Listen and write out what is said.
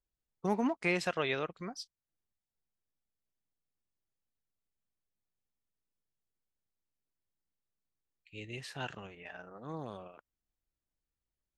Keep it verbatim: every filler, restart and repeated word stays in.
¿Cómo, cómo? ¿Qué desarrollador? ¿Qué más? ¿Qué desarrollador?